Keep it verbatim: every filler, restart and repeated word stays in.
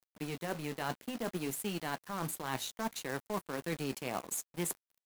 w w w dot p w c dot com slash structure for further details. This